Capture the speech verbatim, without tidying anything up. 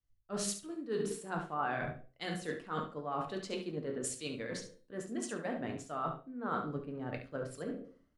A splendid sapphire, answered Count Galofta, taking it in his fingers, but as Mister Redmane saw, not looking at it closely.